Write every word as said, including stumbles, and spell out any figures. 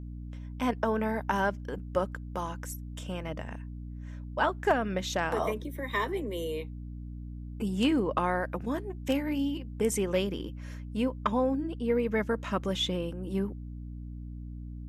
and owner of BookBox Canada. Welcome, Michelle. Well, thank you for having me. You are one very busy lady. You own Erie River Publishing. You